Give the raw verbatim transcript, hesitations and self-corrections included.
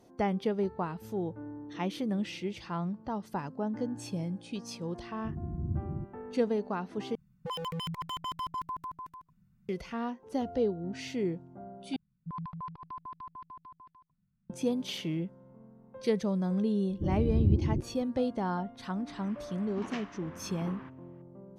但这位寡妇还是能时常到法官跟前去求他。这位寡妇是使他在被无视、拒坚持。这种能力来源于他谦卑地常常停留在主前，